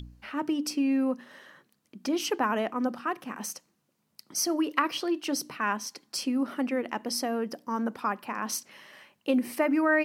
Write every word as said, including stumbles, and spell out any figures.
happy to dish about it on the podcast. So we actually just passed two hundred episodes on the podcast. In February,